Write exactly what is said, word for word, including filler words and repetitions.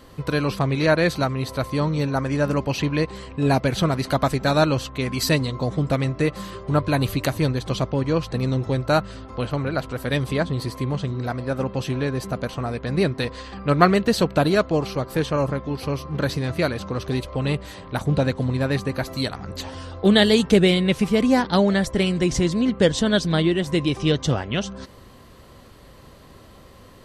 entre los familiares, la administración y, en la medida de lo posible, la persona discapacitada, los que diseñen conjuntamente una planificación de estos apoyos, teniendo en cuenta, pues hombre, las preferencias, insistimos, en la medida de lo posible de esta persona dependiente. Normalmente se optaría por su acceso a los recursos residenciales con los que dispone la Junta de Comunidades de Castilla-La Mancha. Una ley que beneficiaría a unas treinta y seis mil personas mayores de dieciocho años.